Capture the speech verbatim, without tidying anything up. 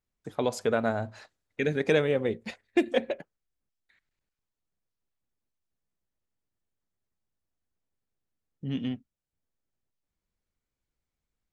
خلاص كده انا كده كده مية مية. م- م.